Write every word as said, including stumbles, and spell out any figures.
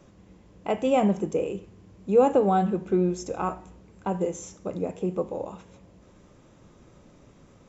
At the end of the day, you are the one who proves to others what you are capable of.